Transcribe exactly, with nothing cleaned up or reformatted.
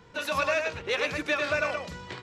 se relève et récupère le ballon.